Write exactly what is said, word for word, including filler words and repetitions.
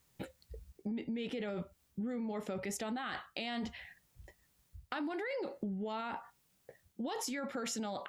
m- make it a room more focused on that. And I'm wondering what, what's your personal